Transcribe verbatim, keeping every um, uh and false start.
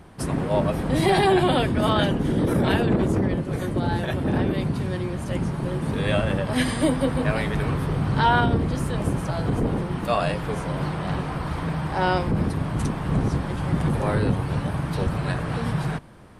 It's not live. Oh god, I would be screwed if it was live. I make too many mistakes with this. Yeah, yeah. How long have you been doing it for? Um, just since the start of the season. Oh yeah, cool. So, yeah. Um, Why are you talking about?